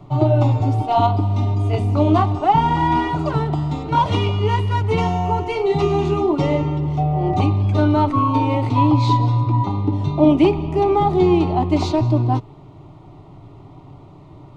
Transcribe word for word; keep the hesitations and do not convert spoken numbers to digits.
Tout ça, c'est son affaire. Marie, laisse dire, continue de jouer. On dit que Marie est riche. On dit que Marie a des châteaux par